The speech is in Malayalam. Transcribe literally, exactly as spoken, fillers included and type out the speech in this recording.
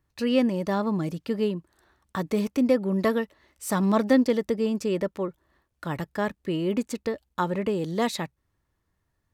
രാഷ്ട്രീയ നേതാവ് മരിക്കുകയും അദ്ദേഹത്തിൻറെ ഗുണ്ടകൾ സമ്മർദ്ദം ചെലുത്തുകയും ചെയ്തപ്പോൾ കടക്കാർ പേടിച്ചിട്ട് അവരുടെ എല്ലാ ഷട്ടറുകളും അടച്ചു.